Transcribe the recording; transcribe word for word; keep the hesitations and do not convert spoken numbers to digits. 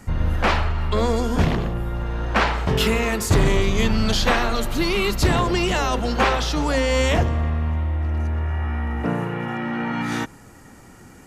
Uh, can't stay in the shallows. Please tell me I won't wash away.